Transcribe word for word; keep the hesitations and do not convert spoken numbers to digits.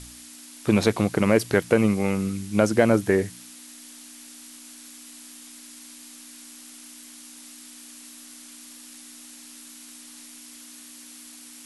pues no sé, como que no me despierta ningunas ganas de...